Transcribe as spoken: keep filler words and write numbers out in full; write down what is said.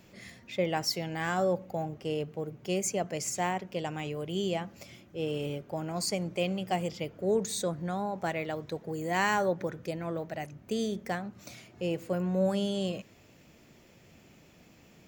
relacionados con que por qué si a pesar que la mayoría eh, conocen técnicas y recursos, ¿no?, para el autocuidado, por qué no lo practican. Eh, fue muy